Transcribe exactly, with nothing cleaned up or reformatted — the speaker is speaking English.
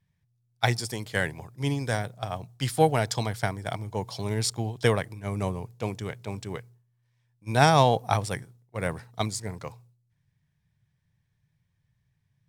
I just didn't care anymore. Meaning that uh, before when I told my family that I'm going to go to culinary school, they were like, no, no, no, don't do it. Don't do it. Now I was like, whatever, I'm just going to go.